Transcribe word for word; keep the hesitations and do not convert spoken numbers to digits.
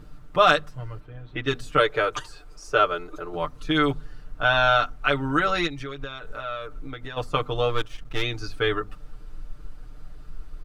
But he did strike out seven and walk two. Uh, I really enjoyed that. Uh, Miguel Sokolovic gains his favorite